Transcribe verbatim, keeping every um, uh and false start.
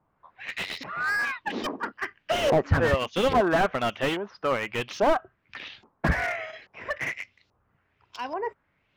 Still, sit on my lap and I'll tell you a story, good shot. I want to